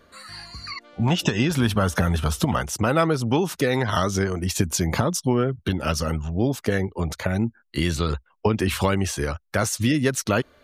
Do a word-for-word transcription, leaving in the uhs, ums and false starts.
Nicht der Esel, ich weiß gar nicht, was du meinst. Mein Name ist Wolfgang Hase und ich sitze in Karlsruhe, bin also ein Wolfgang und kein Esel. Und ich freue mich sehr, dass wir jetzt gleich